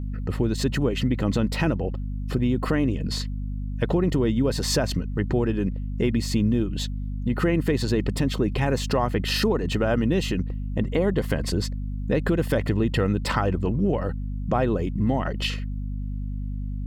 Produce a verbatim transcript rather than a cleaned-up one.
before the situation becomes untenable for the Ukrainians. According to a U S assessment reported in A B C News, Ukraine faces a potentially catastrophic shortage of ammunition and air defenses that could effectively turn the tide of the war by late March.